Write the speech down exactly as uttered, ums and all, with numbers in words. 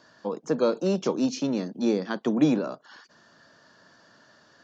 这个一九一七年也它独立了。